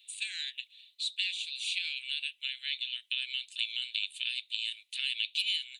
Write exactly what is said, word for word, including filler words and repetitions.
Third, special show, not at my regular bi-monthly Monday five p m time again,